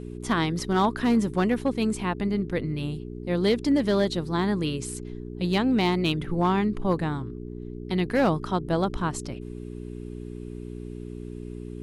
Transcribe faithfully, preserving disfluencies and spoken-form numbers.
times when all kinds of wonderful things happened in Brittany, there lived in the village of Lanelise a young man named Juan Pogam and a girl called Bella Paste.